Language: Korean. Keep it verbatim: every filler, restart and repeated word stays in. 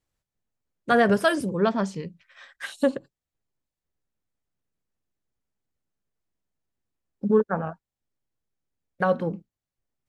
나 내가 몇 살인지 몰라, 사실. 몰라, 나. 나도.